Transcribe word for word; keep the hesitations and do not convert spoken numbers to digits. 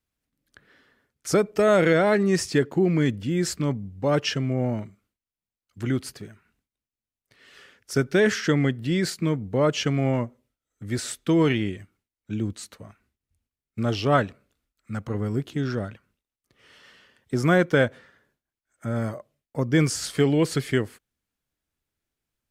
Це та реальність, яку ми дійсно бачимо в людстві. Це те, що ми дійсно бачимо в історії людства. На жаль, на превеликий жаль. І знаєте, один з філософів